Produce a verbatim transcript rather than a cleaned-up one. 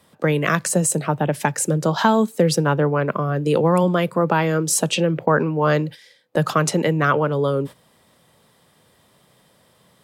brain axis and how that affects mental health. There's another one on the oral microbiome, such an important one. The content in that one alone